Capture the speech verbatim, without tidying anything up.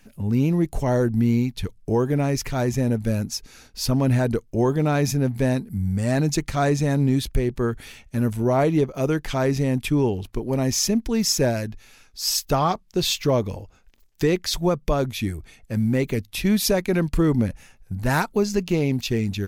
Lean required me to organize Kaizen events. Someone had to organize an event, manage a Kaizen newspaper, and a variety of other Kaizen tools. But when I simply said, stop the struggle, fix what bugs you, and make a two-second improvement, that was the game changer.